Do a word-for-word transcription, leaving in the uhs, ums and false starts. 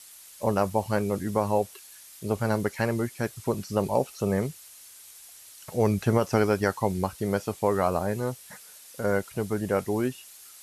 und am Wochenende und überhaupt. Insofern haben wir keine Möglichkeit gefunden, zusammen aufzunehmen. Und Tim hat zwar gesagt, ja komm, mach die Messefolge alleine, äh, knüppel die da durch.